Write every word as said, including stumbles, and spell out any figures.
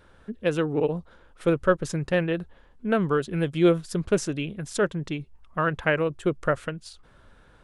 As a rule, for the purpose intended, numbers in the view of simplicity and certainty are entitled to a preference.